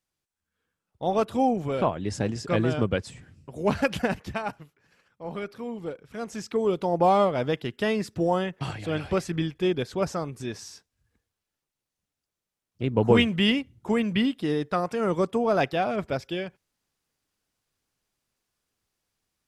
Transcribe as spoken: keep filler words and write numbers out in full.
On retrouve... Oh, Alice, Alice, Alice m'a battu. Roi de la cave. On retrouve Francisco le tombeur avec quinze points aïe, sur aïe, une aïe. possibilité de soixante-dix. Hey, Queen Bee, Queen Bee qui a tenté un retour à la cave parce que